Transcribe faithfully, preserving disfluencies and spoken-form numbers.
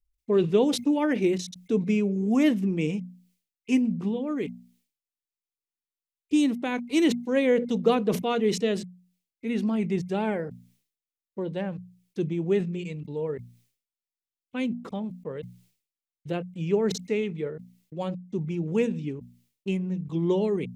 for those who are his to be with me in glory. He, in fact, in his prayer to God the Father, he says, it is my desire for them to be with me in glory. Find comfort that your Savior wants to be with you in glory.